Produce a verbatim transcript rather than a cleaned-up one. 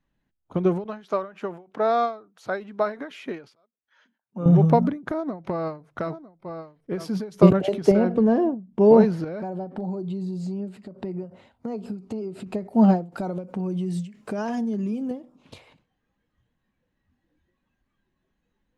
Quando eu vou no restaurante, eu vou pra sair de barriga cheia, sabe? Não vou pra Aham. brincar, não, pra ficar. Não, pra ficar... Esses restaurantes que tempo, servem. Né? Pô, pois é. O cara vai pra um rodíziozinho, fica pegando. Não é que tem, fica com raiva. O cara vai pro rodízio de carne ali, né?